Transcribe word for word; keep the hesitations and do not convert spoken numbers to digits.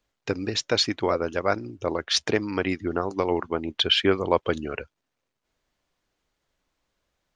També està situada a llevant de l'extrem meridional de la urbanització de la Penyora.